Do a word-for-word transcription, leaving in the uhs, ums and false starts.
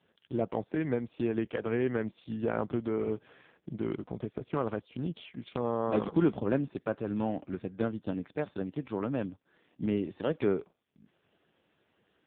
la pensée, même si elle est cadrée, même s'il y a un peu de, de contestation, elle reste unique. Enfin... Ah, du coup, le problème, c'est pas tellement le fait d'inviter un expert, c'est d'inviter toujours le même. Mais c'est vrai que